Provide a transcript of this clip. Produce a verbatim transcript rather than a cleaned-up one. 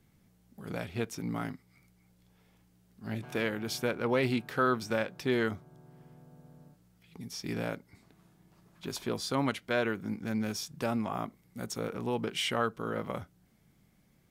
where that hits in my, right there, just that, the way he curves that too. If you can see that, just feels so much better than, than this Dunlop. That's a, a little bit sharper of a